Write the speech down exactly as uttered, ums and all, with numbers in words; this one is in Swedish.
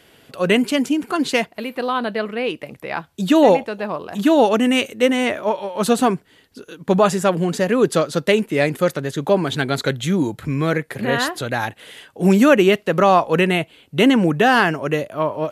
Och den känns inte kanske... Lite Lana Del Rey tänkte jag. Jo, lite åt det hållet. Jo, och den är... Den är och, och, och så som... På basis av hur hon ser ut så, så tänkte jag inte först att det skulle komma en sån här ganska djup, mörk röst sådär. Och hon gör det jättebra och den är, den är modern och, det, och, och